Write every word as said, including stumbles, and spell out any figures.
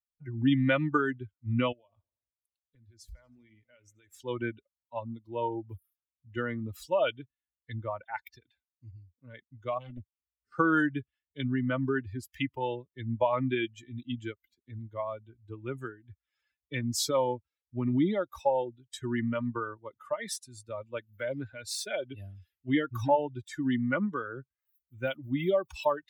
remembered Noah and his family as they floated on the globe during the flood, and God acted. Mm-hmm. Right? God heard and remembered his people in bondage in Egypt, and God delivered. And so when we are called to remember what Christ has done, like Ben has said, yeah. we are mm-hmm. called to remember that we are part